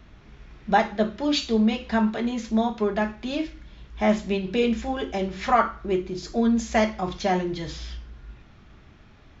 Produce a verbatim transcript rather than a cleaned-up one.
but the push to make companies more productive has been painful and fraught with its own set of challenges